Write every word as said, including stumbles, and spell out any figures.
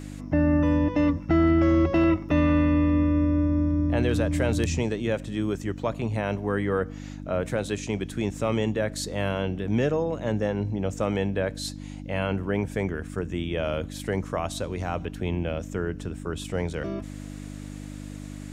And there's that transitioning that you have to do with your plucking hand, where you're uh, transitioning between thumb index and middle, and then, you know, thumb index and ring finger for the uh, string cross that we have between uh, third to the first strings there.